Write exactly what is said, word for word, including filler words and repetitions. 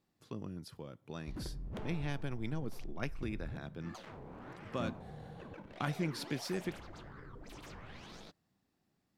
Fluents, what, blanks, may happen. We know it's likely to happen. But I think specific...